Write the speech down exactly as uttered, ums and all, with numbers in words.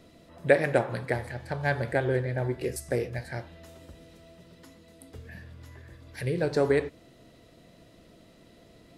drag and drop เหมือนกันครับทำงานเหมือนกันเลยใน navigate state นะครับอันนี้เราจะเวท